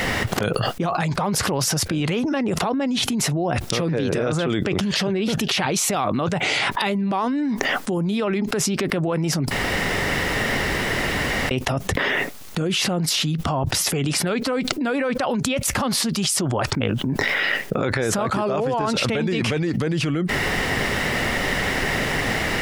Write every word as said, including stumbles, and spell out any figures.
Ja, ja, ein ganz grosses Bier. Reden wir, fallen wir nicht ins Wort schon okay, wieder. Also beginnt schon richtig scheiße an, oder? Ein Mann, der nie Olympiasieger geworden ist und hat Deutschlands Skipapst Felix Neureuter. Und jetzt kannst du dich zu Wort melden. Okay, sag danke. Hallo, ich das, anständig. Wenn ich, wenn ich, wenn ich Olymp